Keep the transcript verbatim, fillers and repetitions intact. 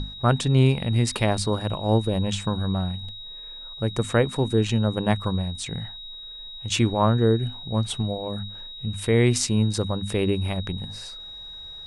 Montagny and his castle had all vanished from her mind, like the frightful vision of a necromancer, and she wandered once more in fairy scenes of unfading happiness.